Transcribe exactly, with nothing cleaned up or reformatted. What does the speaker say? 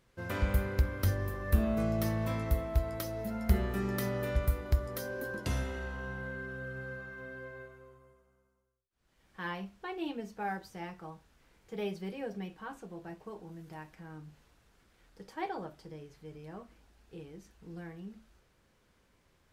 Hi, my name is Barb Sackle. Today's video is made possible by Quilt Woman dot com. The title of today's video is Learning